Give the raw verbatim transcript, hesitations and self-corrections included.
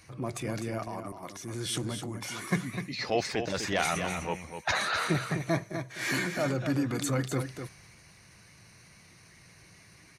Materie Ahnung hat. Das ist schon mal gut. Ich hoffe, dass ihr Ahnung habt. Ja, da bin ich überzeugt.